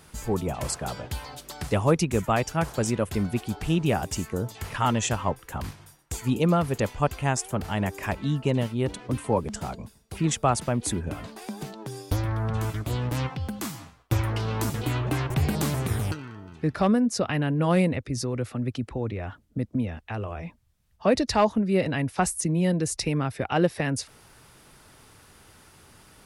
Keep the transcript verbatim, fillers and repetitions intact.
Podia-Ausgabe. Der heutige Beitrag basiert auf dem Wikipedia-Artikel Karnischer Hauptkamm. Wie immer wird der Podcast von einer K I generiert und vorgetragen. Viel Spaß beim Zuhören. Willkommen zu einer neuen Episode von Wikipedia mit mir, Aloy. Heute tauchen wir in ein faszinierendes Thema für alle Fans